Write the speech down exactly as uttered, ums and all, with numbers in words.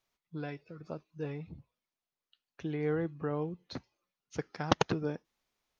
Later that day, Cleary brought the cap to the